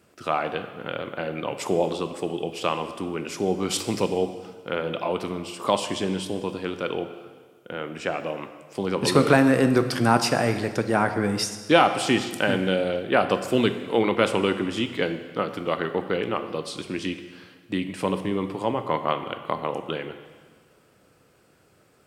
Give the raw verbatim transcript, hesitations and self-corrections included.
draaide. Uh, en op school hadden ze dat bijvoorbeeld opstaan af en toe. In de schoolbus stond dat op. Uh, de auto van gastgezinnen stond dat de hele tijd op. Uh, dus ja, dan vond ik dat... Het is gewoon een kleine indoctrinatie eigenlijk dat jaar geweest. Ja, precies. En uh, ja, dat vond ik ook nog best wel leuke muziek. En nou, toen dacht ik, oké, okay, nou, dat is dus muziek die ik vanaf nu een programma kan gaan, kan gaan opnemen.